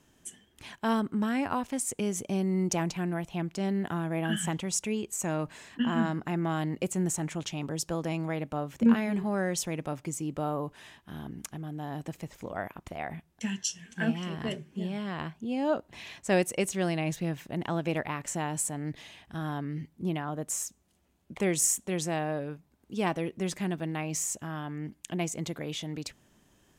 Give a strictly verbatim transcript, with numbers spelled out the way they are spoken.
Um, my office is in downtown Northampton, uh, right on Center Street. So um, mm-hmm. I'm on, it's in the Central Chambers building, right above the mm-hmm. Iron Horse, right above Gazebo. Um, I'm on the, the fifth floor up there. Gotcha. Okay, yeah. good. Yeah. yeah. Yep. So it's, it's really nice. We have an elevator access and, um, you know, that's, there's, there's a, yeah, there, there's kind of a nice, um, a nice integration between